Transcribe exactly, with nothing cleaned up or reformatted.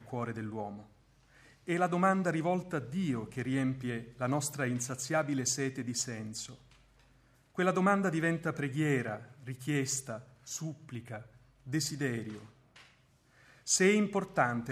il cuore dell'uomo. È la domanda rivolta a Dio che riempie la nostra insaziabile sete di senso. Quella domanda diventa preghiera, richiesta, supplica, desiderio. Se è importante